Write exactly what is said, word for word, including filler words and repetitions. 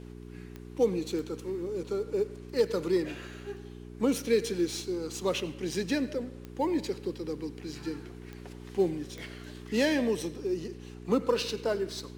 Помните этот, это, это время. Мы встретились с вашим президентом. Помните, кто тогда был президентом? Помните. Я ему, мы просчитали все.